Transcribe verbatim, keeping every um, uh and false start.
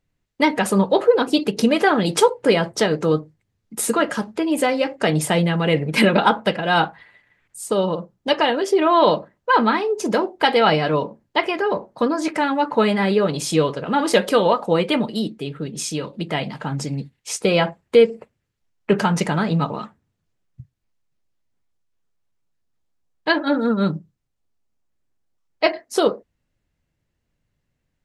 なんかそのオフの日って決めたのにちょっとやっちゃうと、すごい勝手に罪悪感に苛まれるみたいなのがあったから、そう。だからむしろ、まあ毎日どっかではやろう。だけど、この時間は超えないようにしようとか、まあむしろ今日は超えてもいいっていう風にしようみたいな感じにしてやってる感じかな、今は。うんうんうんうん。え、そう。